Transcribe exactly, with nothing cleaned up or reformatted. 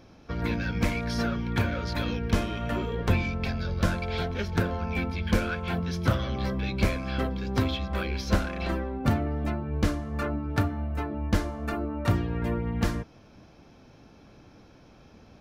Gonna make some girls go boo-hoo, weak in the luck. There's no need to cry, this song just begin. Hope the tissue's by your side.